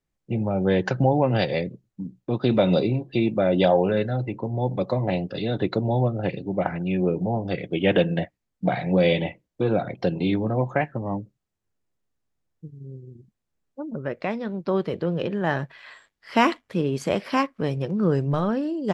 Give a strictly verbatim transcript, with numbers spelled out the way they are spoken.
Nhưng mà về các mối quan hệ, đôi khi bà nghĩ khi bà giàu lên đó thì có mối bà có ngàn tỷ đó, thì có mối quan hệ của bà như về mối quan hệ về gia đình nè, bạn bè nè, với lại tình yêu nó có khác hơn không? Ừm, Nếu mà về cá nhân tôi thì tôi nghĩ là khác thì sẽ khác về những người mới